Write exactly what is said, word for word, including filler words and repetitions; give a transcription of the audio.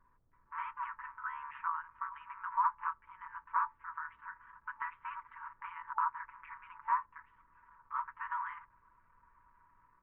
Maybe you can blame Sean for leaving the lockout pin in the thrust reverser, but there seems to have been other contributing factors. Look through the list.